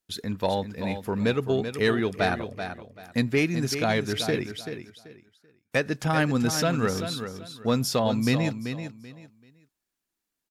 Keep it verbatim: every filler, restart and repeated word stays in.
involved in a formidable aerial battle, invading the sky of their city. At the time when the sun rose, one saw many